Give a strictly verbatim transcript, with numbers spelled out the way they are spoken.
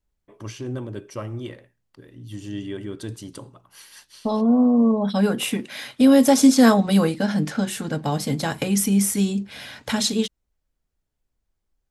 不是那么的专业，对，就是有有这几种吧。哦，好有趣！因为在新西兰，我们有一个很特殊的保险叫 A C C，它是一